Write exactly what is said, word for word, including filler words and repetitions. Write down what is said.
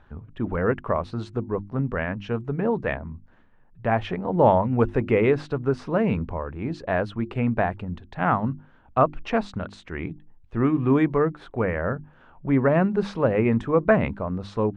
to where it crosses the Brooklyn branch of the Mill Dam, dashing along with the gayest of the sleighing parties as we came back into town, up Chestnut Street, through Louisburg Square. We ran the sleigh into a bank on the slope